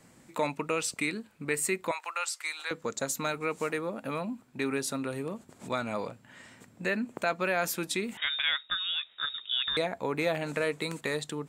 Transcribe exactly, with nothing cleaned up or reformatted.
Computer skill basic computer skill रे पचास mark रो पड़िबो एवं ड्यूरेशन रहिबो वन आवर। देन तापरे आसुची ओडिया हैंड राइटिंग टेस्ट